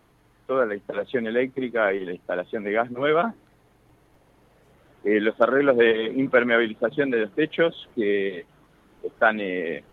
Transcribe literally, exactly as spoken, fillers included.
toda la instalación eléctrica y la instalación de gas nueva, eh, los arreglos de impermeabilización de los techos que están eh,